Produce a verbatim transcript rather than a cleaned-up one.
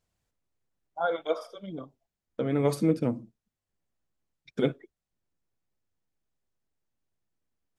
Ah, eu não gosto também não. Também não gosto muito não. Tranquilo.